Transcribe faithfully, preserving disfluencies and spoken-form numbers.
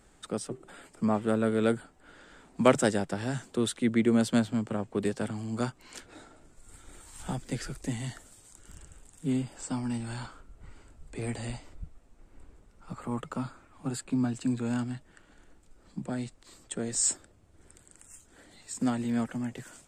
उसका सब फिर माप अलग अलग बढ़ता जाता है, तो उसकी वीडियो में इसमें इसमें पर आपको देता रहूँगा। आप देख सकते हैं ये सामने जो है पेड़ है अखरोट का, और इसकी मल्चिंग जो है हमें बाई चॉइस इस नाली में ऑटोमेटिक